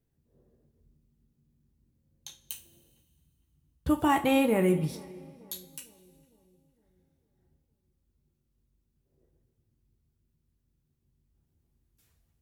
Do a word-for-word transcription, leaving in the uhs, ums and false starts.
Tufa ɗaya da rabi.